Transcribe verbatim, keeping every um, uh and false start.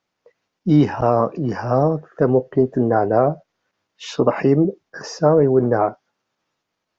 Iha, iha, tamuqint n nneɛneɛ, ccḍeḥ-im ass-a iwenneɛ.